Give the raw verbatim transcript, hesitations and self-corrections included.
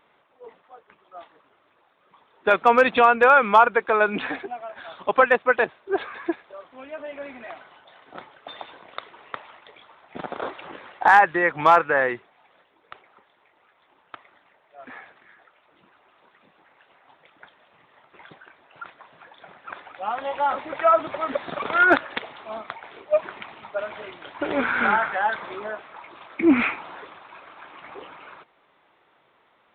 तो कमरी चौन दे मर्द कलंदर पटेस पटेस आ देख मर्द है